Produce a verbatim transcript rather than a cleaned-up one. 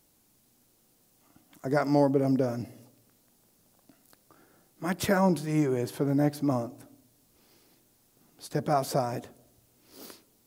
I got more, but I'm done. My challenge to you is for the next month, step outside.